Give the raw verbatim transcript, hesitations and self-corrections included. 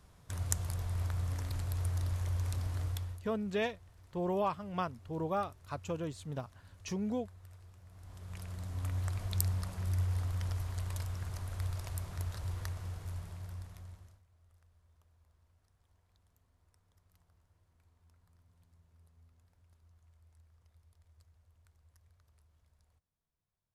현재 도로와 항만, 도로가 갖춰져 있습니다. 중국